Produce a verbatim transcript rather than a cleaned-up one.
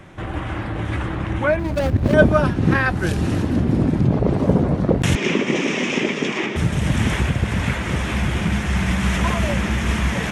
When did that ever happen?